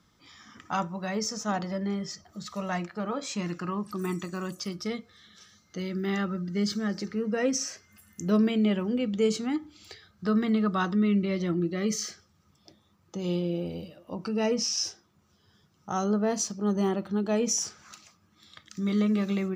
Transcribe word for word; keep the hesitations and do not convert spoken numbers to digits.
आप गाइस सारे जने उसको लाइक करो, शेयर करो, कमेंट करो अच्छे अच्छे। तो मैं अब विदेश में आ चुकी हूँ गाइस, दो महीने रहूँगी विदेश में, दो महीने के बाद मैं इंडिया जाऊँगी गाइस। तो okay guys, all the best, अपना ध्यान रखना गाइस, मिलेंगे अगले वीडियो।